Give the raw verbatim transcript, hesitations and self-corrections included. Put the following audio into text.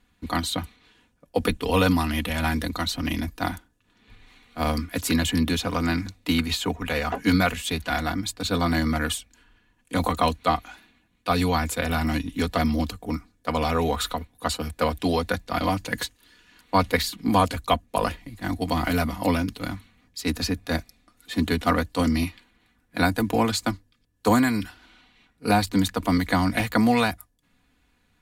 kanssa opittu olemaan niiden eläinten kanssa niin, että, että siinä syntyy sellainen tiivis suhde ja ymmärrys siitä eläimestä. Sellainen ymmärrys, jonka kautta tajuaa, että se eläin on jotain muuta kuin tavallaan ruuaksi kasvatettava tuote tai vaatteeksi, vaatteeksi, vaatekappale, ikään kuin vaan elävä olento. Ja siitä sitten syntyy tarve toimia eläinten puolesta. Toinen lähestymistapa, mikä on ehkä mulle